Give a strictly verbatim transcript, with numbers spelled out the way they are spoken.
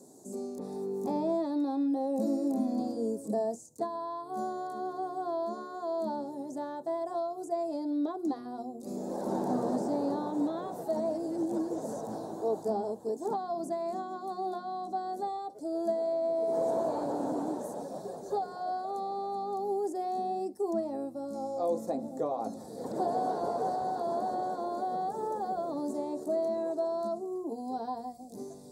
And underneath the stars, I've had Jose in my mouth, Jose on my face, woke up with Jose all over the place. Jose Cuervo. Oh, thank God. Jose Cuervo.